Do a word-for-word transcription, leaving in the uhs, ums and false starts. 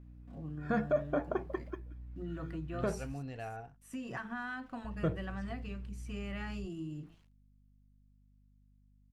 uno como que lo que yo... Más remunerada. Sí, ajá, como que de la manera que yo quisiera y...